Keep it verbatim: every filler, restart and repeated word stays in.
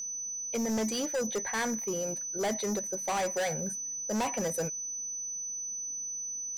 In the medieval Japan-themed "Legend of the Five Rings", the mechanism